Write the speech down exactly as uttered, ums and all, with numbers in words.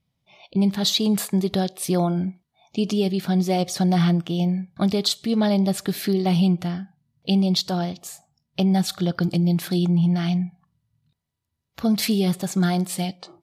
In den verschiedensten Situationen, die dir wie von selbst von der Hand gehen. Und jetzt spür mal in das Gefühl dahinter, in den Stolz, in das Glück und in den Frieden hinein. Punkt vier ist das Mindset.